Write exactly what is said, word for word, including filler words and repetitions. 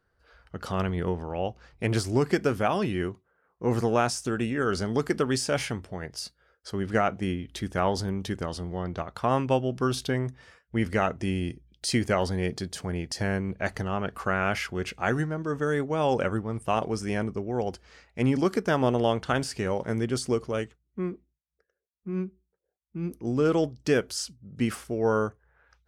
economy overall, and just look at the value over the last thirty years and look at the recession points. So we've got the two thousand, two thousand one dot-com bubble bursting. We've got the two thousand eight to twenty ten economic crash, which I remember very well. Everyone thought was the end of the world. And you look at them on a long time scale and they just look like mm, mm, mm, little dips before